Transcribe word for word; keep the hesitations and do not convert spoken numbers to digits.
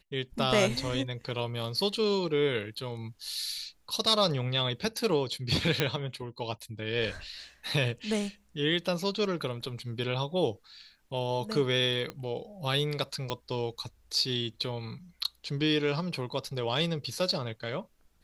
일단 네. 저희는 그러면 소주를 좀 커다란 용량의 페트로 준비를 하면 좋을 것 같은데, 네. 네. 일단 소주를 그럼 좀 준비를 하고, 어, 그 네. 외에 뭐 와인 같은 것도 같이 좀 준비를 하면 좋을 것 같은데, 와인은 비싸지 않을까요?